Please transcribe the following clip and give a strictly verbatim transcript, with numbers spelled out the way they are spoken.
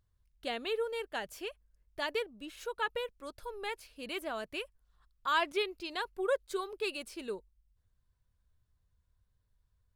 ক্যামেরুনের কাছে তাদের বিশ্বকাপের প্রথম ম্যাচ হেরে যাওয়াতে আর্জেন্টিনা পুরো চমকে গেছিল।